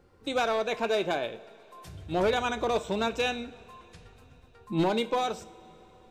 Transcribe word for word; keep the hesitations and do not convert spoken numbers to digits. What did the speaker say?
देखा जाए महिला मानकर सोना चेन मनी पर्स